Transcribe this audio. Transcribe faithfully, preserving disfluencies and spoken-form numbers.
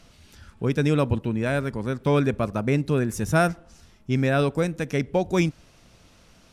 Hoy he tenido la oportunidad de recorrer todo el departamento del Cesar y me he dado cuenta que hay poco interés